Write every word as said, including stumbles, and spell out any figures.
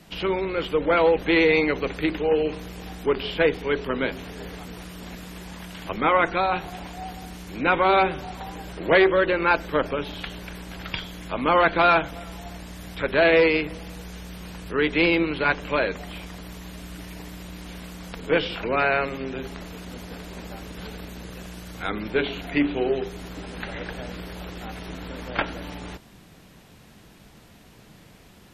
As soon as the well-being of the people would safely permit, America never wavered in that purpose. America today redeems that pledge. This land and this people